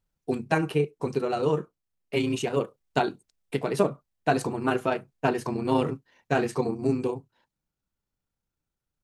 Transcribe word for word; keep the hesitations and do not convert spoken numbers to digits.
un tanque, controlador e iniciador, tal que cuáles son, tales como un Malphite, tales como un Ornn, tales como un Mundo.